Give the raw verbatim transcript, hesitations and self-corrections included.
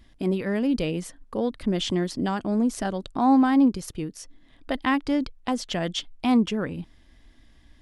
In the early days, gold commissioners not only settled all mining disputes, but acted as judge and jury.